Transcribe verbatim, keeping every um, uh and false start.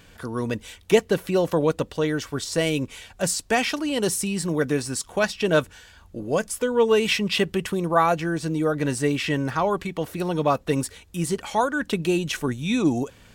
room and get the feel for what the players were saying, especially in a season where there's this question of what's the relationship between Rodgers and the organization? How are people feeling about things? Is it harder to gauge for you